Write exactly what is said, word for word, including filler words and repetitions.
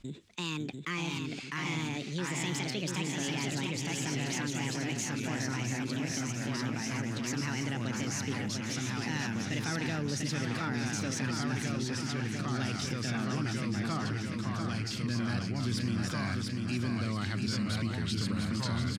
And I uh, use the same set of speakers technically as like some of the songs that were mixed for my engineers. Somehow ended up with his speakers. Um, but if I were to go listen to it in the car, it still sounds nothing like the Rona from my car. Then that just means that even though I have the same speakers, it's different songs.